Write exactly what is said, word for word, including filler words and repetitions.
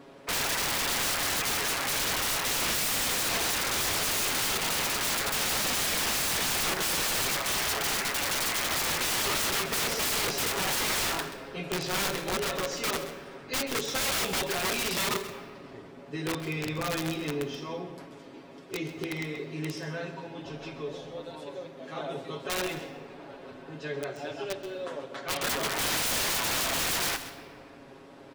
Impresionante, con una pasión. Esto es solo un bocadillo de lo que va a venir en el show. Este, y les agradezco mucho, chicos. Capos totales. Muchas gracias.